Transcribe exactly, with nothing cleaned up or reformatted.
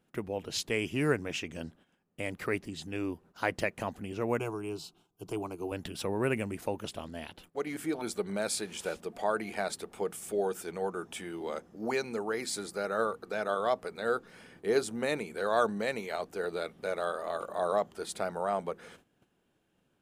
to be able to stay here in Michigan and create these new high-tech companies or whatever it is that they want to go into. So we're really going to be focused on that. What do you feel is the message that the party has to put forth in order to uh, win the races that are that are up? And there is many. There are many out there that, that are, are, are up this time around. But